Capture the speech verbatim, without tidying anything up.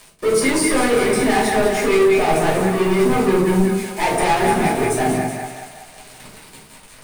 The two-story International Trade Plaza in the original building at Dallas Market Center.